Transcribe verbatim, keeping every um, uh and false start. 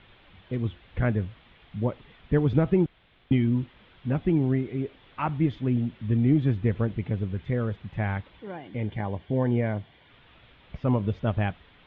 It was kind of what, there was nothing new, nothing re, obviously the news is different because of the terrorist attack right. in California. Some of the stuff happened.